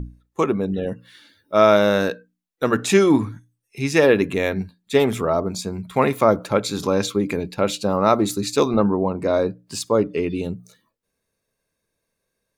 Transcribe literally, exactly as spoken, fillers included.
put him in there. Uh, number two, he's at it again. James Robinson, twenty-five touches last week and a touchdown. Obviously, still the number one guy despite Adian.